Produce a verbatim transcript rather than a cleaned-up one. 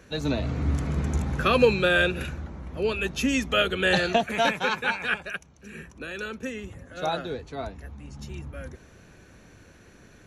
Isn't it? Come on, man. I want the cheeseburger, man. ninety-nine p. Try uh, and do it, try. Get these cheeseburgers.